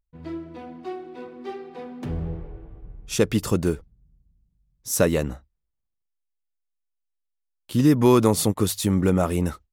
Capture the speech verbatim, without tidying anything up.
Chapitre deux. Sayan. Qu'il est beau dans son costume bleu marine.